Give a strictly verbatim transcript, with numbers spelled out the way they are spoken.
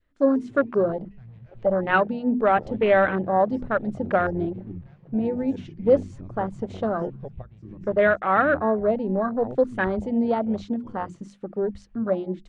influence for good that are now being brought to bear on all departments of gardening may reach this class of show, for there are already more hopeful signs in the admission of classes for groups arranged